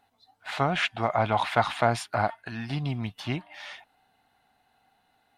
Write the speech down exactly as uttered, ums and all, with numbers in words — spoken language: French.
Foch doit alors faire face à l'inimitié.